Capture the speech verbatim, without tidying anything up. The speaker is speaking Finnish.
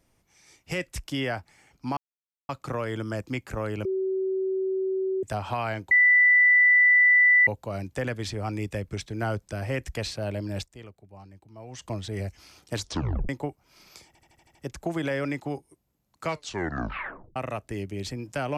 hetkiä, makroilmeet, mikroilmeet, mitä haen koko ajan. Televisiohan niitä ei pysty näyttämään hetkessä, eli menee stilkuvaan, niin kuin mä uskon siihen. Ja sitten niin kuin, että kuville ei ole niin kuin katsonut narratiiviin. Täällä